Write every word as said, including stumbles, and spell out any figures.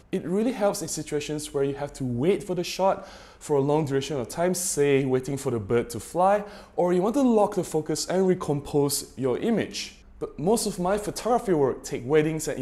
It really helps in situations where you have to wait for the shot for a long duration of time, say waiting for the bird to fly, or you want to lock the focus and recompose your image. But most of my photography work take weddings and